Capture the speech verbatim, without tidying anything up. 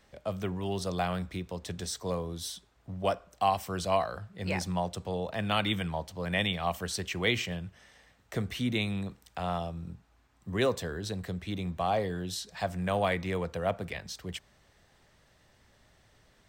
of the rules allowing people to disclose what offers are in yeah. these multiple, and not even multiple, in any offer situation, competing um, realtors and competing buyers have no idea what they're up against, which